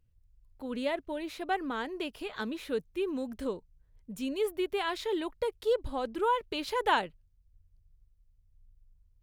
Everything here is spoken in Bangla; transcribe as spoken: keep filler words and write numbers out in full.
কুরিয়ার পরিষেবার মান দেখে আমি সত্যিই মুগ্ধ। জিনিস দিতে আসা লোকটা কী ভদ্র আর পেশাদার!